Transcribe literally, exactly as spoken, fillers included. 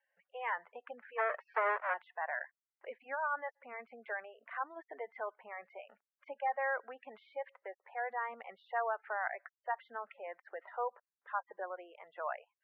and it can feel so much better. If you're on this parenting journey, come listen to Tilt Parenting. Together, we can shift this paradigm and show up for our exceptional kids with hope, possibility, and joy.